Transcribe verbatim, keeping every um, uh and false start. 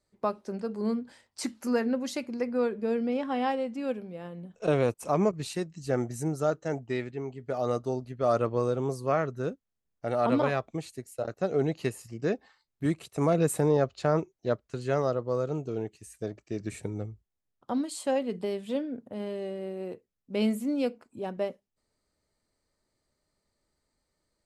baktığımda bunun çıktılarını bu şekilde gör- görmeyi hayal ediyorum yani. Evet ama bir şey diyeceğim. Bizim zaten Devrim gibi Anadolu gibi arabalarımız vardı. Hani araba Ama yapmıştık zaten. Önü kesildi. Büyük ihtimalle senin yapacağın, yaptıracağın arabaların da önü kesilir diye düşündüm. ama şöyle devrim eee, benzin yak yani